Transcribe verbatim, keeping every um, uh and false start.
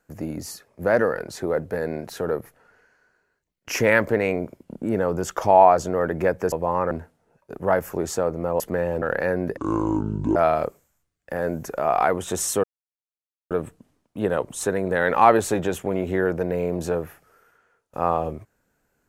these veterans who had been sort of championing, you know, this cause in order to get this honor, rightfully so, the Medal of Man, and uh, and uh, I was just sort of, you know, sitting there, and obviously just when you hear the names of um,